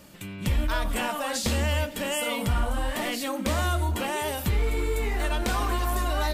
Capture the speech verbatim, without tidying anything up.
I got that champagne so and your bubble bath.